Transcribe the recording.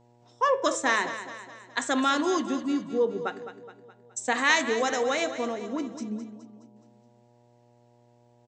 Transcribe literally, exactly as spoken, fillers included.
holko saali asamanu o jogii goobu baka sahaaji waɗa waya kono wojjini